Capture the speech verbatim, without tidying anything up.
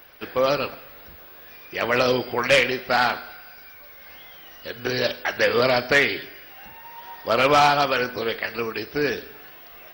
இருப்பவர் எவ்வளவு கொள்ளையடித்தார் என்று அந்த விவரத்தை வருமான வரித்துறை கண்டுபிடித்து